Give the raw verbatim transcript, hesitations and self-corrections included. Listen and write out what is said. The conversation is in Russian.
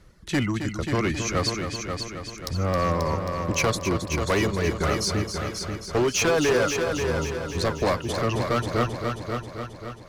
Те люди, которые сейчас э, участвуют в военной операции, получали зарплату, скажем так, да,